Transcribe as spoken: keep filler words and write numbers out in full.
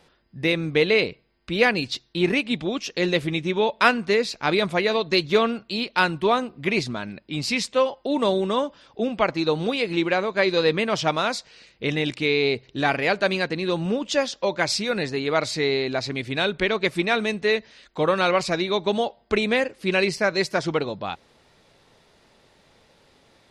Dembélé, Pjanic y Riqui Puig, el definitivo. Antes habían fallado De Jong y Antoine Griezmann. Insisto, uno uno, un partido muy equilibrado, caído de menos a más, en el que la Real también ha tenido muchas ocasiones de llevarse la semifinal, pero que finalmente corona al Barça, digo, como primer finalista de esta Supercopa.